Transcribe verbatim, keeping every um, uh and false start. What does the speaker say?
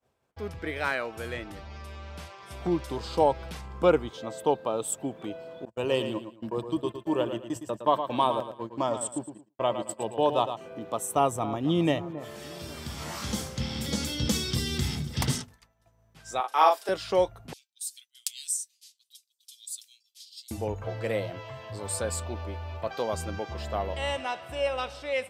Tudi prihajajo v Velenje. Kultur Šok prvič nastopajo skupaj v Velenju in bojo tudi odturali tista dva komada, ko imajo skupaj, pravi Svoboda in pa Staza manjine. Za Aftershock bolj ogrejem za vse skupaj, pa to vas ne bo koštalo ena cela šest